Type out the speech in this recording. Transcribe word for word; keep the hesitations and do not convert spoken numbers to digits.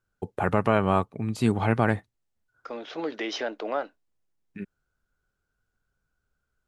뭐 발발발 막 움직이고 활발해. 그럼 스물네 시간 동안? 음.